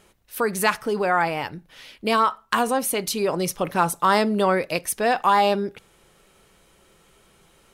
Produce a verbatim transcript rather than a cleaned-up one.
for exactly where I am. Now, as I've said to you on this podcast, I am no expert. I am